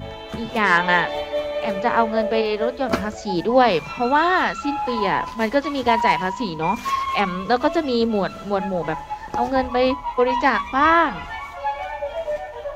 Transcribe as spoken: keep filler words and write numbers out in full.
อีกอย่างอ่ะแอมจะเอาเงินไปลดหย่อนภาษีด้วยเพราะว่าสิ้นปีอ่ะมันก็จะมีการจ่ายภาษีเนาะแอมแล้วก็จะมีหมวดหมวดหมู่แบบเอาเงินไปบริจาคบ้าง